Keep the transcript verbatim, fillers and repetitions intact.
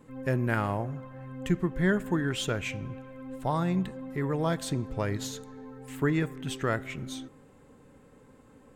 And now, to prepare for your session, find a relaxing place free of distractions.